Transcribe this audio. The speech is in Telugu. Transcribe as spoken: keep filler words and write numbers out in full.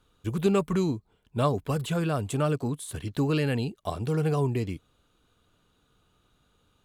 ఎదుగుతున్నప్పుడు నా ఉపాధ్యాయుల అంచనాలకు సరితూగలేనని ఆందోళనగా ఉండేది.